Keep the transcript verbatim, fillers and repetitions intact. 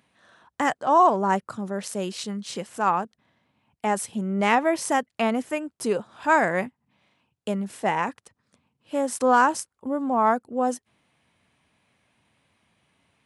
at all like conversation, she thought, as he never said anything to her. In fact, his last remark was